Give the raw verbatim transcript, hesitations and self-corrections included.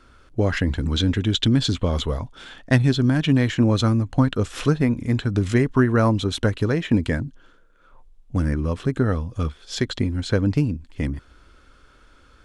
Washington was introduced to Missus Boswell, and his imagination was on the point of flitting into the vapory realms of speculation again, when a lovely girl of sixteen or seventeen came in.